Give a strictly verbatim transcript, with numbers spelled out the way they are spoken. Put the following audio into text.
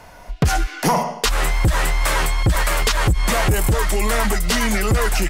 Got that purple Lamborghini lurking.